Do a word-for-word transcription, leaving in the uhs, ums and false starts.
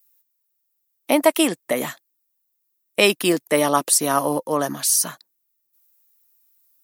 Entä kilttejä? Ei kilttejä lapsia ole olemassa.